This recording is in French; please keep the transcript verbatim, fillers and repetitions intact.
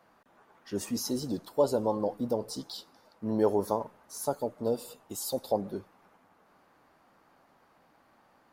Je suis saisi de trois amendements identiques, numéros vingt, cinquante-neuf et cent trente-deux.